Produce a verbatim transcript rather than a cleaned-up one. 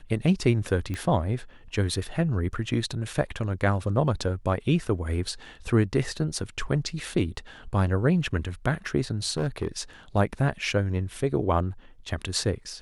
In eighteen thirty-five, Joseph Henry produced an effect on a galvanometer by ether waves through a distance of twenty feet by an arrangement of batteries and circuits like that shown in Figure one, Chapter six.